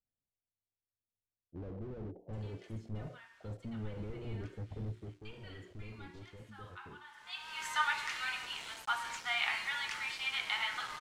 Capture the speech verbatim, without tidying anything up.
L'abbé Alexandre Krishna continue alors de son prédécesseur avec l'aide de Joseph Berthet.